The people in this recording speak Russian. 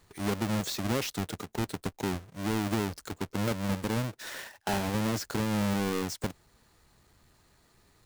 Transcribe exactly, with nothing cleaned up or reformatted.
Я думал всегда, что это какой-то такой йоу-йоу, какой-то модный бренд. А у нас, кроме спорт